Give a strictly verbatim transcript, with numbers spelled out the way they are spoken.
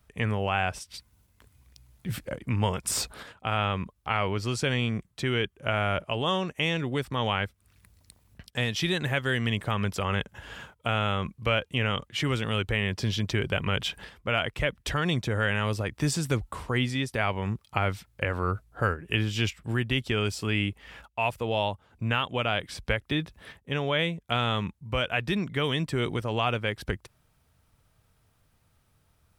in the last months. Um, I was listening to it uh, alone and with my wife, and she didn't have very many comments on it. Um, but you know, she wasn't really paying attention to it that much, but I kept turning to her and I was like, this is the craziest album I've ever heard. It is just ridiculously off the wall. Not what I expected in a way. Um, but I didn't go into it with a lot of expectations.